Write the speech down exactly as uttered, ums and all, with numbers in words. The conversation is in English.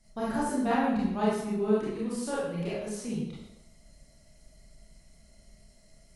My cousin Barrington writes me word that you will certainly get the seat.